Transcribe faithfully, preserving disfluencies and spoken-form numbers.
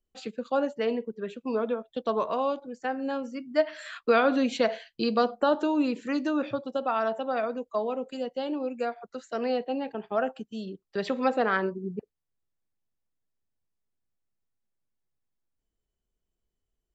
فيه خالص، لإن كنت باشوفهم يقعدوا يحطوا طبقات وسمنة وزبدة ويقعدوا يش يبططوا ويفردوا ويحطوا طبقة على طبقة، يقعدوا يكوروا كده تاني ويرجعوا يحطوه في صينية تانية. كان حوارات كتير كنت باشوفه مثلًا عند جدتي.